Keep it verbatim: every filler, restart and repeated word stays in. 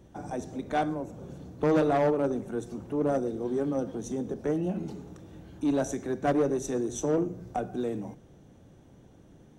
A explicarnos toda la obra de infraestructura del gobierno del presidente Peña y la secretaria de Sede Sol al Pleno.